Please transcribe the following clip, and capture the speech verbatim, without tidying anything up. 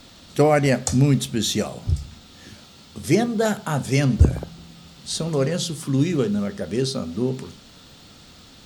História muito especial. Venda a venda. São Lourenço fluiu aí na minha cabeça, andou por